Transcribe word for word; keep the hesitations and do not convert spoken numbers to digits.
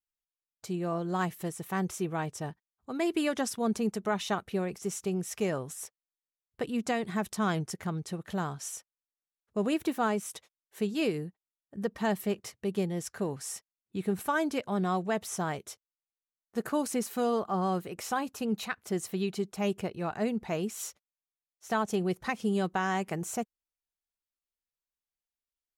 to your life as a fantasy writer, or maybe you're just wanting to brush up your existing skills, but you don't have time to come to a class. Well, we've devised for you the perfect beginner's course. You can find it on our website. The course is full of exciting chapters for you to take at your own pace, starting with packing your bag and setting